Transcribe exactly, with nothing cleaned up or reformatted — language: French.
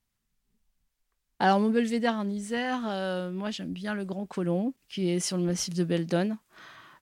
Alors mon belvédère en Isère, heu, moi j'aime bien le Grand Colomb, qui est sur le massif de Belledonne.